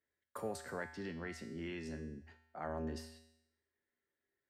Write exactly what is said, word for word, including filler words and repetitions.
course corrected in recent years and are on this